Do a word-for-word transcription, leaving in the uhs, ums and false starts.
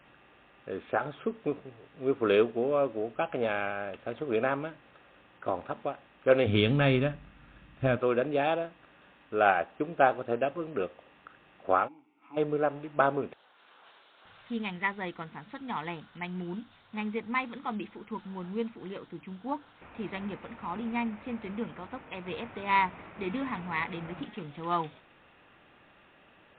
sản xuất nguyên phụ liệu của của các nhà sản xuất Việt Nam á còn thấp quá. Cho nên hiện nay đó, theo tôi đánh giá đó là chúng ta có thể đáp ứng được khoảng hai mươi lăm đến ba mươi. Khi ngành da giày còn sản xuất nhỏ lẻ, manh mún, ngành dệt may vẫn còn bị phụ thuộc nguồn nguyên phụ liệu từ Trung Quốc, thì doanh nghiệp vẫn khó đi nhanh trên tuyến đường cao tốc e vê ép tê a để đưa hàng hóa đến với thị trường châu Âu.